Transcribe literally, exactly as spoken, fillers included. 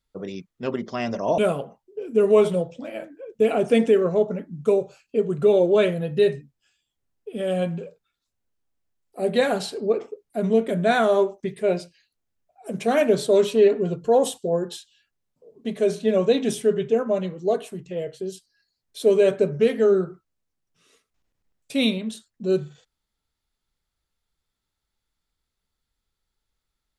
Nobody, nobody planned at all. No, there was no plan. They, I think they were hoping it go, it would go away, and it didn't. And I guess what I'm looking now, because I'm trying to associate it with the pro sports, because, you know, they distribute their money with luxury taxes, so that the bigger teams, the